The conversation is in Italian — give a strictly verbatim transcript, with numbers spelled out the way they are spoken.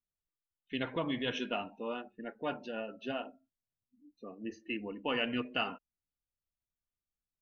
Fino a qua mi piace tanto, eh? Fino a qua già, già insomma, mi stimoli. Poi anni ottanta.